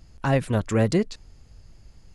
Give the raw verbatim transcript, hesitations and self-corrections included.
I've not read it.